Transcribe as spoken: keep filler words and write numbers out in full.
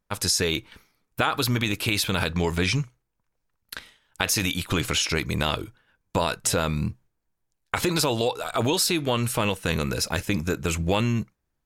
have to say, that was maybe the case when I had more vision. I'd say they equally frustrate me now. But um, I think there's a lot... I will say one final thing on this. I think that there's one